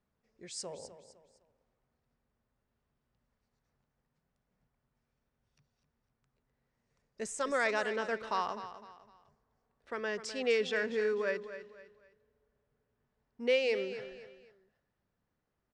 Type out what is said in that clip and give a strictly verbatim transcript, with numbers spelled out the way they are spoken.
your soul. This summer, I got another call from a teenager who would name